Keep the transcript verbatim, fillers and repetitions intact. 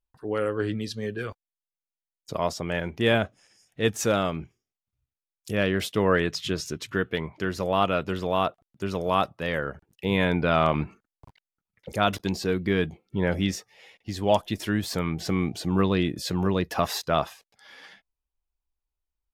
for whatever he needs me to do. It's awesome, man. Yeah. It's, um, yeah, your story, it's just, it's gripping. There's a lot of, there's a lot, there's a lot there. And, um, God's been so good. You know, he's, he's walked you through some, some, some really, some really tough stuff.